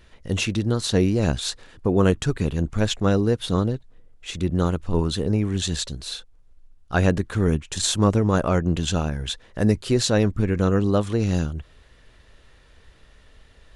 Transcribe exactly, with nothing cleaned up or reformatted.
and she did not say yes, but when I took it and pressed my lips on it, she did not oppose any resistance. I had the courage to smother my ardent desires, and the kiss I imprinted on her lovely hand